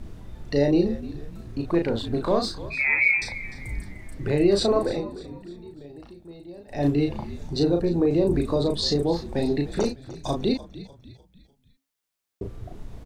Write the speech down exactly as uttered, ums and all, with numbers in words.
than in equators, because variation of angle between the magnetic median and the geographic median because of shape of magnetic field of the